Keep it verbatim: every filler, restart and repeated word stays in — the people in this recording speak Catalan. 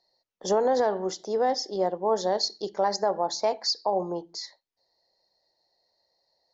Zones arbustives i herboses i clars de boscs secs o humits.